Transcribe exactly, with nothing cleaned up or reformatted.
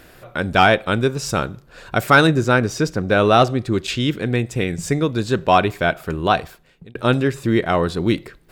and diet under the sun, I finally designed a system that allows me to achieve and maintain single-digit body fat for life in under three hours a week.